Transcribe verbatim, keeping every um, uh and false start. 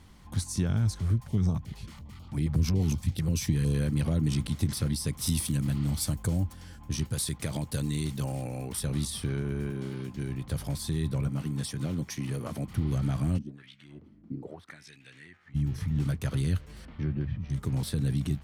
Costière, est-ce que vous pouvez vous présenter? Oui, bonjour, effectivement je suis amiral, mais j'ai quitté le service actif il y a maintenant cinq ans. J'ai passé quarante années dans, au service euh, de l'État français, dans la Marine nationale, donc je suis avant tout un marin. J'ai navigué une grosse quinzaine d'années, puis au fil de ma carrière, je, j'ai commencé à naviguer